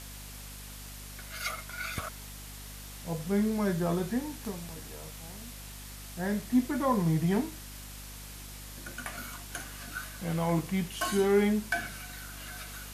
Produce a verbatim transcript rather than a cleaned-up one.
I'll bring my gelatin to my gas on and keep it on medium, and I'll keep stirring